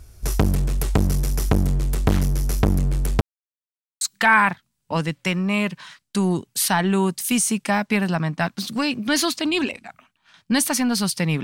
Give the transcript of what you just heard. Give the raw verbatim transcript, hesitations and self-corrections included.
buscar o de tener tu salud física, pierdes la mental. Pues, güey, no es sostenible, cabrón. No está siendo sostenible.